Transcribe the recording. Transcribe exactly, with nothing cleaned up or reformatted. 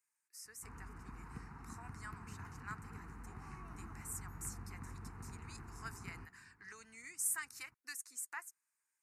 Ce secteur privé prend bien en charge l'intégralité des patients psychiatriques qui lui reviennent. L'ONU s'inquiète de ce qui se passe